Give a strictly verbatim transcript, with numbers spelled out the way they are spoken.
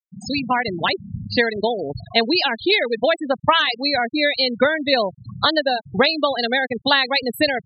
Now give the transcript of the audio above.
Sweetheart in white, shared in gold. And we are here with Voices of Pride. We are here in Guerneville under the rainbow and American flag right in the center of